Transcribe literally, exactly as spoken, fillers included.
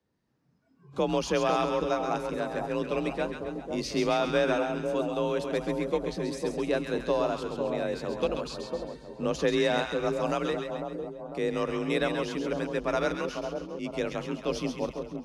cómo se va a abordar la financiación autonómica y si va a haber algún fondo específico que se distribuya entre todas las comunidades autónomas. No sería razonable que nos reuniéramos simplemente para vernos y que los asuntos importen.